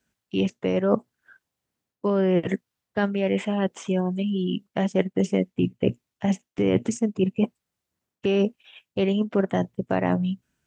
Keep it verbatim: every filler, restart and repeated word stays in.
y espero poder cambiar esas acciones y hacerte sentirte, hacerte sentir que, que eres importante para mí.